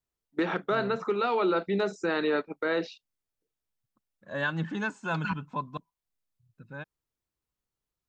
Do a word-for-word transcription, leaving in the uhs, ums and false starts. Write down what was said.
بيحبها اه. الناس كلها ولا في ناس يعني ما بتحبهاش؟ يعني في ناس مش بتفضل. انت فاهم.